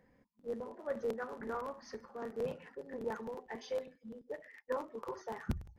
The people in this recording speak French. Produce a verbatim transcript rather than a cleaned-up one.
Les membres des langues lamp se croisaient régulièrement à Sheffield lors de concerts.